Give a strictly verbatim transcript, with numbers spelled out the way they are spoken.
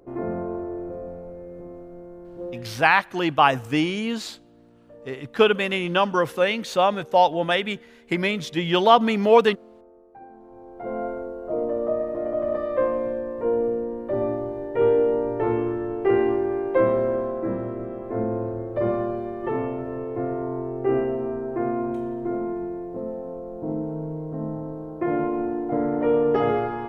Exactly by these. It could have been any number of things. Some have thought, well, maybe he means, do you love me more than...